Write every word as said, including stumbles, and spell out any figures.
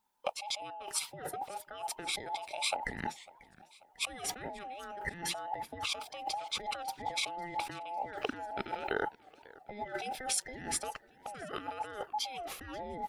Attendance for the fifth grade special education class. Please remain inside before shifting to the children's position retraining work. Wording for school stuff. Take five.